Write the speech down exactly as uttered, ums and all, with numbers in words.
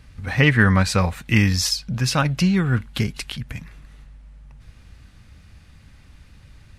behavior in myself is this idea of gatekeeping.